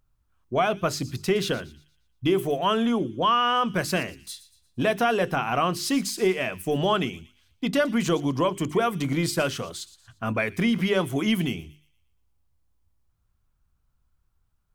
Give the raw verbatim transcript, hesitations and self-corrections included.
while precipitation dey for only one percent. Later later around six a m for morning, the temperature go drop to twelve degrees Celsius, and by three p m for evening,